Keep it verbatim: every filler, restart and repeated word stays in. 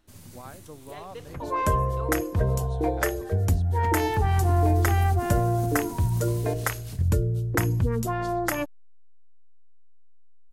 Why the law makes